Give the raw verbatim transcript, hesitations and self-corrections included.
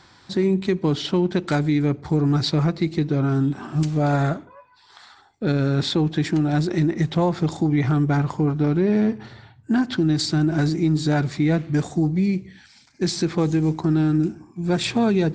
اینکه با صوت قوی و پرمساحتی که دارن و صوتشون از انعطاف خوبی هم برخورداره نتونستن از این ظرفیت به خوبی استفاده بکنن و شاید